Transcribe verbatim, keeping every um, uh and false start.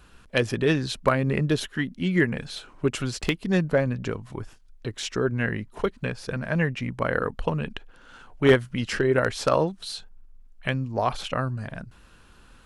as it is by an indiscreet eagerness, which was taken advantage of with extraordinary quickness and energy by our opponent. We have betrayed ourselves and lost our man.